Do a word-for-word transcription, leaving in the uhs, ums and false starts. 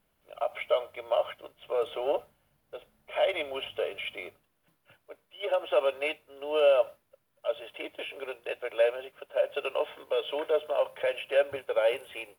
Abstand gemacht, und zwar so, dass keine Muster entstehen. Und die haben es aber nicht nur aus ästhetischen Gründen etwa gleichmäßig verteilt, sondern offenbar so, dass man auch kein Sternbild reinsehen